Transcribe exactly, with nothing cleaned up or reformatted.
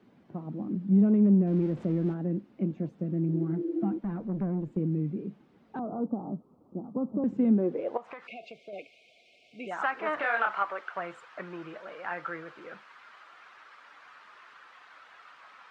problem. You don't even know me to say you're not in, interested anymore. Fuck that. We're going to see a movie. Oh, okay. Yeah, let's go see a movie. Let's go catch a flick. The yeah, second, let's go in a public place immediately. I agree with you.